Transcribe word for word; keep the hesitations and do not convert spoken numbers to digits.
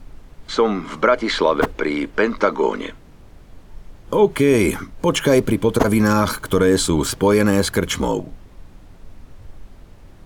Som v Bratislave pri Pentagóne. OK, počkaj pri potravinách, ktoré sú spojené s krčmou.